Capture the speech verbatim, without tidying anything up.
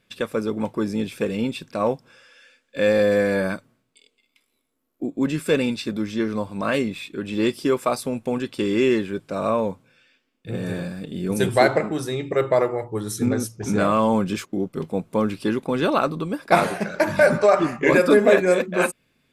quer fazer alguma coisinha diferente e tal. É, O, o diferente dos dias normais, eu diria que eu faço um pão de queijo e tal. É, e um Você vai para a suco. cozinha e prepara alguma coisa assim mais N- especial. Não, desculpa, eu compro pão de queijo congelado do mercado, cara. Eu tô- E eu já tô boto. imaginando que você